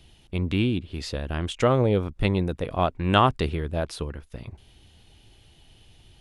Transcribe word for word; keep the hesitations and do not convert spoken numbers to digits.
"Indeed," he said, "I am strongly of opinion that they ought not to hear that sort of thing."